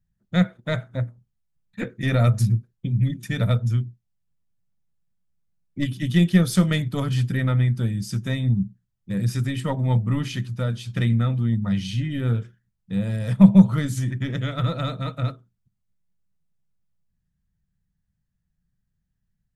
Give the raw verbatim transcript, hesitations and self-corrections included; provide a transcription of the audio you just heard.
Irado. Muito irado. E, e quem que é o seu mentor de treinamento aí? Você tem, é, você tem tipo, alguma bruxa que tá te treinando em magia? É, alguma coisa assim.